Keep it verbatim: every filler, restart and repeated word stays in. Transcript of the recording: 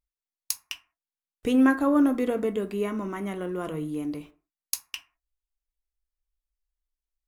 Piny makawuono biro bedo gi yamo manyalo lwaro yiende.